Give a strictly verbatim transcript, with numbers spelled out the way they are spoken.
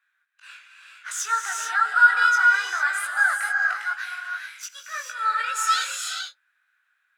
足音でよんごうねじゃないのはすぐ分かったの。指揮官にも嬉しい。